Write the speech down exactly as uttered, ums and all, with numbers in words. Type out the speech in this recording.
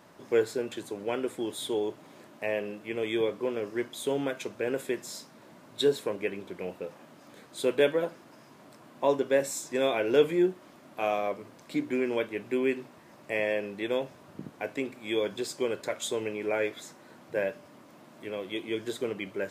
person. She's a wonderful soul, and you know, you are going to reap so much of benefits just from getting to know her. So Deborah, all the best. You know, I love you. Um, keep doing what you're doing, and you know, I think you are just going to touch so many lives that, you know, you're just going to be blessed.